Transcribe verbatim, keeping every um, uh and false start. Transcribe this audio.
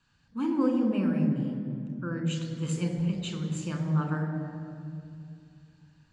When will you marry me? Urged this impetuous young lover.